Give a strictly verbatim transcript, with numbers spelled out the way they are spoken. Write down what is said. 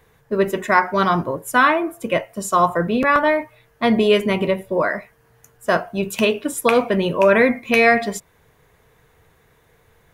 We would subtract one on both sides to get to solve for b rather, and b is negative four. So you take the slope in the ordered pair to